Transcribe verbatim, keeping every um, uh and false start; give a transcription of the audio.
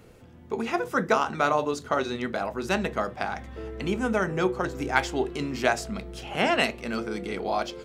But we haven't forgotten about all those cards in your Battle for Zendikar pack, and even though there are no cards with the actual ingest mechanic in Oath of the Gatewatch,